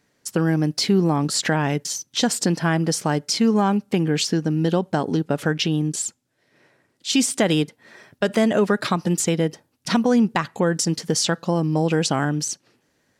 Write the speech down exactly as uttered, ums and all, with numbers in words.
the room in two long strides, just in time to slide two long fingers through the middle belt loop of her jeans. She steadied, but then overcompensated, tumbling backwards into the circle of Mulder's arms.